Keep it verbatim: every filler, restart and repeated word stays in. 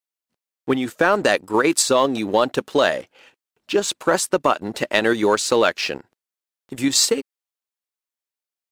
When you found that great song you want to play, just press the button to enter your selection. If you save